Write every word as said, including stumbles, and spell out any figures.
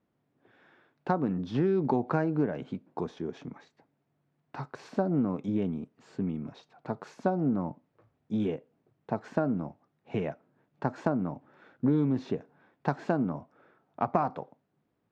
多分じゅうごかいぐらい引っ越しをしました。たくさんの家に住みました。たくさんの家、たくさんの部屋、たくさんのルームシェア、たくさんのアパート